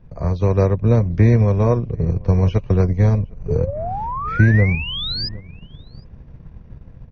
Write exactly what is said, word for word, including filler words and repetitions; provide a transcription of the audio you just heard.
a'zolari bilan bemalol tomosha qiladigan film